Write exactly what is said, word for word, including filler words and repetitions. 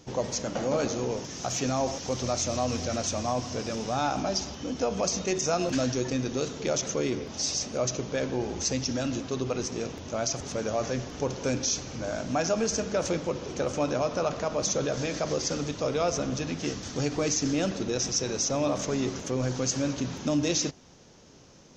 Copa dos Campeões, ou a final contra o Nacional no Internacional, que perdemos lá, mas então eu posso sintetizar no, no de oitenta e dois, porque eu acho que foi, eu acho que eu pego o sentimento de todo brasileiro. Então essa foi a derrota importante, né? Mas ao mesmo tempo que ela foi, que ela foi uma derrota, ela acaba, se olhar bem, acaba sendo vitoriosa, à medida que o reconhecimento dessa seleção, ela foi, foi um reconhecimento que não deixa